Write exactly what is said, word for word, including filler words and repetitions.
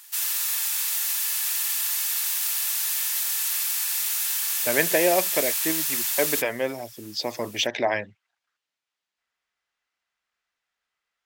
طب أنت إيه أكتر activity بتحب تعملها في السفر بشكل عام؟